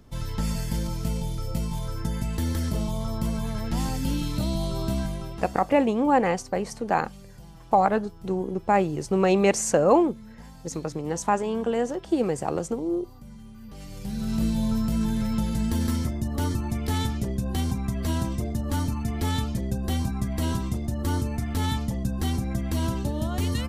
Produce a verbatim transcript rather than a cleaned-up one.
Da própria língua, né? Se tu vai estudar fora do, do, do país, numa imersão, por exemplo, as meninas fazem inglês aqui, mas elas não...